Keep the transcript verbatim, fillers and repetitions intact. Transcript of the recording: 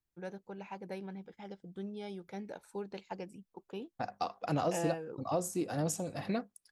ولادك كل حاجة، دايما هيبقى في حاجة في الدنيا you can't afford الحاجة دي. اوكي. أ- انا قصدي لا، آه. انا قصدي انا مثلا احنا